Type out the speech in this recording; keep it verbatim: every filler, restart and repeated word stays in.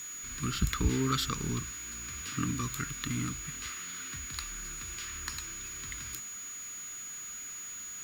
और इसे थोड़ा सा और लंबा करते हैं यहाँ पे।